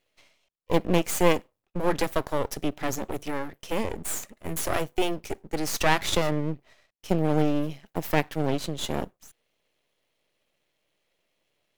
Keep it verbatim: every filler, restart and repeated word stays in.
it makes it more difficult to be present with your kids. And so I think the distraction can really affect relationships.